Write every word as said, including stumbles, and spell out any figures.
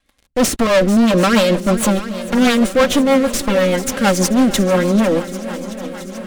This spoiled me in my infancy, and my unfortunate experience causes me to warn you.